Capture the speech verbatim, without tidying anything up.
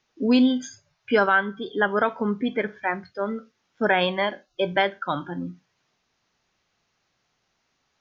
Wills più avanti lavorò con Peter Frampton, Foreigner e Bad Company.